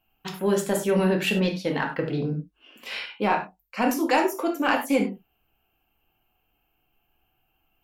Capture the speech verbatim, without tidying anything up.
Wo ist das junge, hübsche Mädchen abgeblieben? Ja, kannst du ganz kurz mal erzählen,